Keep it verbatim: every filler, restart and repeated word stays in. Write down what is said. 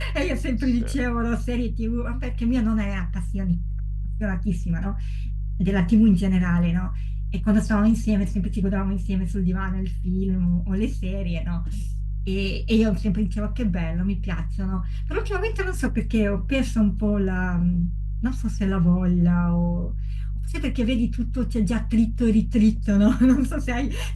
E io sempre Sì. dicevo serie T V, ma perché mia nonna è appassioni- appassionatissima, no? Della T V in generale, no? E quando stavamo insieme, sempre ci godavamo insieme sul divano il film o le serie, no? E, e io sempre dicevo che bello, mi piacciono. Però ultimamente non so perché ho perso un po' la, non so se la voglia o, o forse perché vedi tutto c'è già tritto e ritritto, no? Non so se hai